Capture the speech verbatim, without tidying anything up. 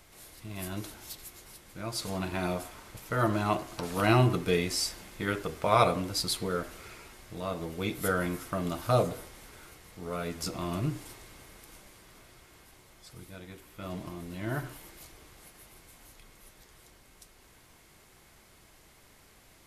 And we also want to have a fair amount around the base. Here at the bottom, this is where a lot of the weight bearing from the hub rides on. So we got a good film on there.